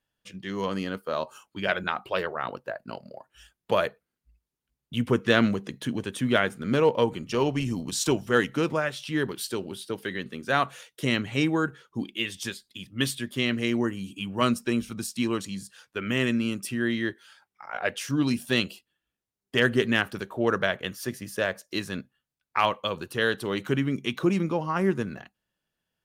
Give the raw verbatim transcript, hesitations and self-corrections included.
duo in the N F L. We got to not play around with that no more. But you put them with the two with the two guys in the middle, Ogunjobi, who was still very good last year, but still was still figuring things out. Cam Hayward, who is just he's Mister Cam Hayward. He he runs things for the Steelers. He's the man in the interior. I, I truly think they're getting after the quarterback, and sixty sacks isn't out of the territory. It could even it could even go higher than that.